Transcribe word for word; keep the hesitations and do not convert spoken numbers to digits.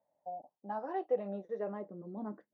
流れてる水じゃないと飲まなく